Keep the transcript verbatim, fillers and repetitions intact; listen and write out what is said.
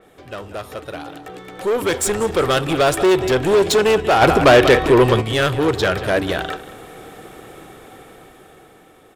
ਲਾਉਣ ਦਾ ਖਤਰਾ। ਕੋਵੈਕਸਿਨ ਨੂੰ ਪ੍ਰਵਾਨਗੀ ਵਾਸਤੇ ਡਬਲਿਊ ਐਚ ਓ ਨੇ ਭਾਰਤ ਬਾਇਓਟੈਕ ਕੋਲੋਂ ਮੰਗੀਆਂ ਹੋਰ ਜਾਣਕਾਰੀਆਂ।